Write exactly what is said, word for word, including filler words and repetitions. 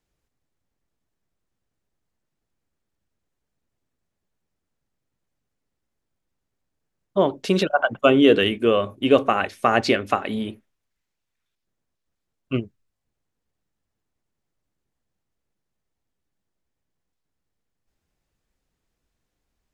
哦，听起来很专业的一个一个法法检法医。嗯，